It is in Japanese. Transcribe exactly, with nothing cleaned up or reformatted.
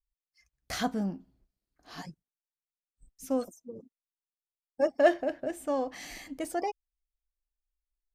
多分。はい。そうそう。そう。で、それ